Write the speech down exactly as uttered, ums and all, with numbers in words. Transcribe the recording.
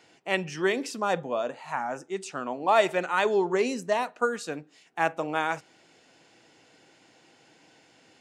and drinks my blood has eternal life, and I will raise that person at the last